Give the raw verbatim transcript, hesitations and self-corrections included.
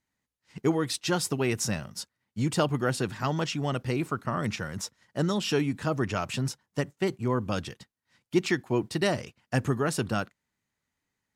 It works just the way it sounds. You tell Progressive how much you want to pay for car insurance, and they'll show you coverage options that fit your budget. Get your quote today at Progressive dot com.